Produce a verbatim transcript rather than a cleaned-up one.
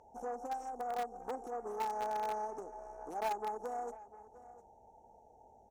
فسأل ربك العاد إرم ذات